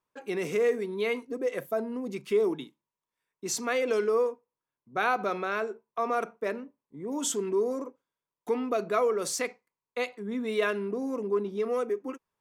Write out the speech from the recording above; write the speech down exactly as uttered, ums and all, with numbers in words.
ina heewi ñeeñɗuɓe e fannuuji keewɗi. Ismaila Lo, Baaba Maal, Omar Pène, Youssou Ndour, Kumba Gawlo Seck e Wiwiane Ndour ngoni yimooɓe ɓurɓe